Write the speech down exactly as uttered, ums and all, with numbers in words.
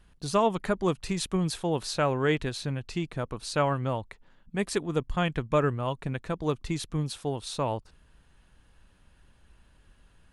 Dissolve a couple of teaspoons full of saleratus in a teacup of sour milk. Mix it with a pint of buttermilk and a couple of teaspoons full of salt.